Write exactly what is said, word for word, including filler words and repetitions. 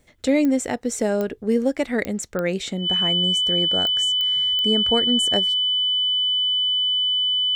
During this episode, we look at her inspiration behind these three books, the importance of